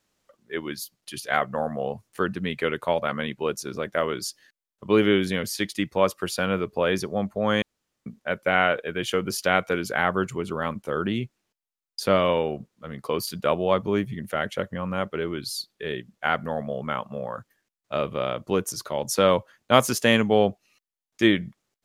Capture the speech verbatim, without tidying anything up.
it was just abnormal for DeMeco to call that many blitzes. Like that was, I believe it was, you know, sixty plus percent of the plays at one point. At that, they showed the stat that his average was around thirty. So, I mean, close to double, I believe. You can fact check me on that, but it was a abnormal amount more of uh, blitzes called. So, not sustainable. Dude,